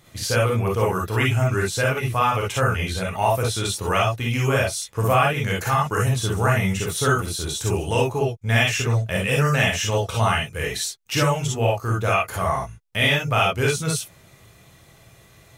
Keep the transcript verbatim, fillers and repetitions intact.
Seven with over three hundred seventy-five attorneys and offices throughout the U S, providing a comprehensive range of services to a local, national, and international client base. Jones Walker dot com. And by business